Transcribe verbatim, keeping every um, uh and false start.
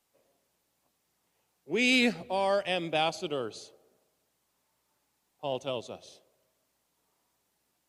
We are ambassadors, Paul tells us.